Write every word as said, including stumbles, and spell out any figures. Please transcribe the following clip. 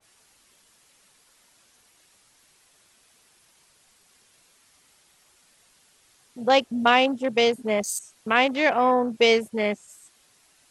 Like, mind your business. Mind your own business.